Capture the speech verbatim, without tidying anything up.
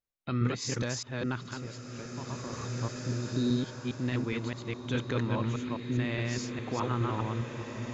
ymryste natur i newid dy gymorth neu gwahanol